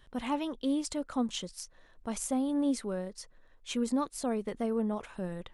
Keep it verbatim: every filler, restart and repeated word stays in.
But having eased her conscience by saying these words, she was not sorry that they were not heard.